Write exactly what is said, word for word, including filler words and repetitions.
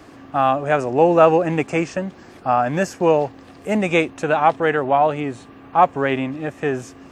Uh, it has a low level indication, uh, and this will indicate to the operator while he's operating if his